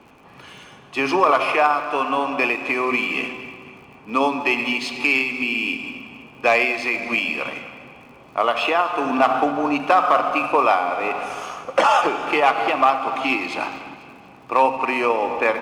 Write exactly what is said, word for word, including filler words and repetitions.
Gesù ha lasciato non delle teorie, non degli schemi da eseguire, ha lasciato una comunità particolare che ha chiamato Chiesa, proprio per